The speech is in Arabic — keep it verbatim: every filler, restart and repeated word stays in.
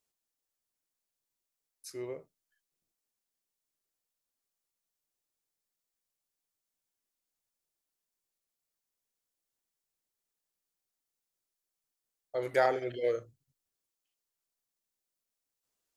Desculpa. ارجع لي للغايه.